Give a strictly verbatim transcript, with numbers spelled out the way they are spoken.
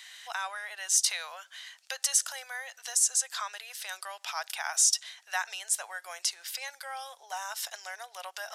Hour it is too. But disclaimer, this is a comedy fangirl podcast. That means that we're going to fangirl, laugh, and learn a little bit